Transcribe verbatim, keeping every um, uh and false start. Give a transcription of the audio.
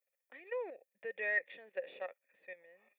I know the directions that sharks swim in.